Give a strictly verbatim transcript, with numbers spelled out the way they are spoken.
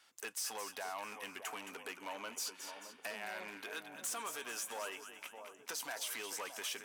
it slowed down in between the big moments, and some of it is like, this match feels like this should